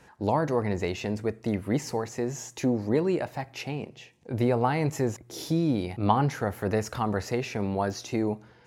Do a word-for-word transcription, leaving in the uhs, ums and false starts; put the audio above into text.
large organizations with the resources to really affect change. The Alliance's key mantra for this conversation was to